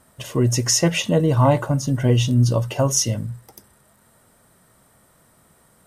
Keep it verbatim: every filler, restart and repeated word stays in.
For its exceptionally high concentrations of calcium.